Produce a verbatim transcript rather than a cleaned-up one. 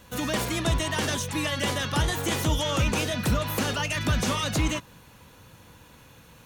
Du willst nie miteinander spielen, denn der Ball ist dir zu rot. In jedem Club verweigert man Georgie den